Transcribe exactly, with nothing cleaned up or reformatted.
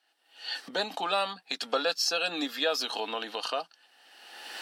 בין כולם התבלט סרן נביה זיכרונו לברכה,